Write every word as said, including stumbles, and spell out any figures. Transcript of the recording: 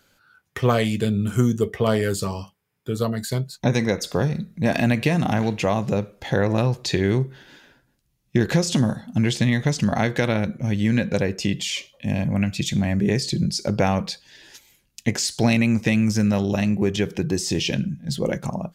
played and who the players are. Does that make sense? I think that's great. Yeah. And again, I will draw the parallel to your customer, understanding your customer. I've got a, a unit that I teach uh, when I'm teaching my M B A students about explaining things in the language of the decision is what I call it.